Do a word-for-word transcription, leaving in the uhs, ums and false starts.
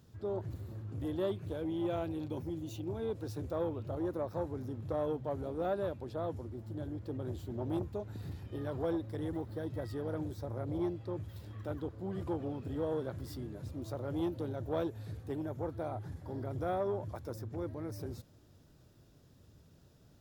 De ley que había en el dos mil diecinueve presentado, había trabajado por el diputado Pablo Abdala, apoyado por Cristina Lüstenberg en su momento, en la cual creemos que hay que llevar a un cerramiento tanto público como privado de las piscinas, un cerramiento en la cual tenga una puerta con candado, hasta se puede poner censura.